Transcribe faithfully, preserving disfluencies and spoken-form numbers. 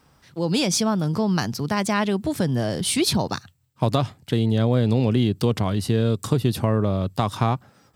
我们也希望能够满足大家这个部分的需求吧。好的，这一年我也努努力多找一些科学圈的大咖，